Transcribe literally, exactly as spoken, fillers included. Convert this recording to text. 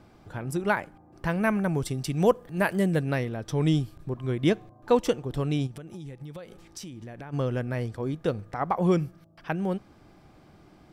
Hắn giữ lại. Tháng năm năm một nghìn chín trăm chín mươi mốt, nạn nhân lần này là Tony, một người điếc. Câu chuyện của Tony vẫn y hệt như vậy, chỉ là Dahmer lần này có ý tưởng táo bạo hơn. Hắn muốn